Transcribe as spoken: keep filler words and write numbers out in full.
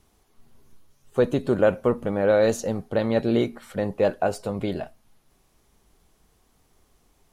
Fue titular por primera vez en Premier League frente al Aston Villa.